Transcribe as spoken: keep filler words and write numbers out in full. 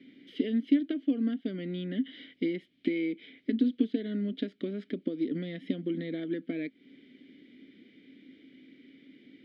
en cierta forma femenina, este, entonces pues eran muchas cosas que podía, me hacían vulnerable para